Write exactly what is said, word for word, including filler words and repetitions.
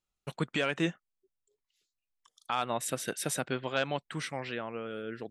Sur coup de pied arrêté? Ah non, ça, ça, ça, ça peut vraiment tout changer, hein, le, le jour